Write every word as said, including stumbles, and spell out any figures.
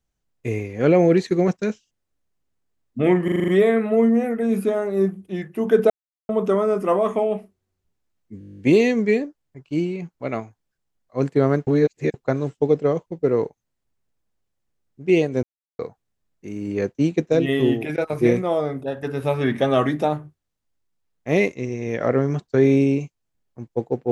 Eh, hola Mauricio, ¿cómo estás? Muy bien, muy bien, Cristian. ¿Y, y tú qué tal? ¿Cómo te va en el trabajo? Bien, bien. Aquí, bueno, últimamente voy a estar buscando un poco de trabajo, pero bien dentro de todo. ¿Y a ti qué tal? ¿Y qué ¿Tú, estás qué- haciendo? ¿A qué te estás dedicando ahorita? eh, eh, ahora mismo estoy un poco